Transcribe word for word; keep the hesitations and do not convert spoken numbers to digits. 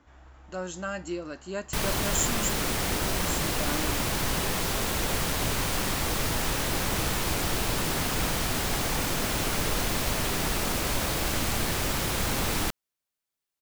должна делать? Я тебя прошу, что до свидания.